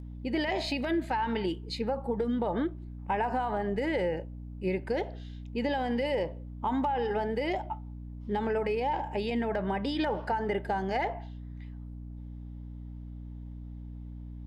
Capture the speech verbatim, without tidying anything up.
இதில் சிவன் ஃபேமிலி, சிவ குடும்பம் அழகாக வந்து இருக்குது. இதில் வந்து அம்பாள் வந்து நம்மளுடைய ஐயனோட மடியில் உட்கார்ந்துருக்காங்க.